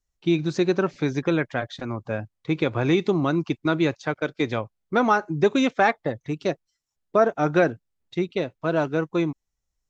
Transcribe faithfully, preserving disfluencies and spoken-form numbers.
कि एक दूसरे की तरफ फिजिकल अट्रैक्शन होता है, ठीक है, भले ही तुम मन कितना भी अच्छा करके जाओ। मैं मान देखो ये फैक्ट है, ठीक है। पर अगर ठीक है, पर अगर कोई